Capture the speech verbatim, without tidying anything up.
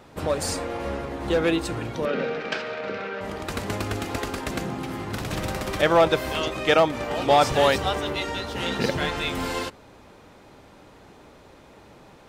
Boys, get ready to implode it. Everyone, def no, get on my point. Lots of infantry distracting. Yeah.